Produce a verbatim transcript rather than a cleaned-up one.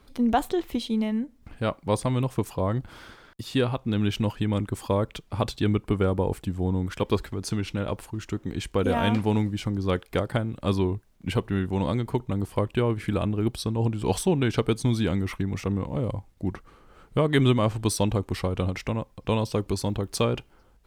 Den Bastelfischi nennen. Ja, was haben wir noch für Fragen? Hier hat nämlich noch jemand gefragt, hattet ihr Mitbewerber auf die Wohnung? Ich glaube, das können wir ziemlich schnell abfrühstücken. Ich bei der ja. einen Wohnung, wie schon gesagt, gar keinen. Also ich habe mir die Wohnung angeguckt und dann gefragt, ja, wie viele andere gibt es denn noch? Und die so, ach so, nee, ich habe jetzt nur sie angeschrieben. Und ich dachte mir, ah ja, gut. Ja, geben Sie mir einfach bis Sonntag Bescheid. Dann hatte ich Donner- Donnerstag bis Sonntag Zeit.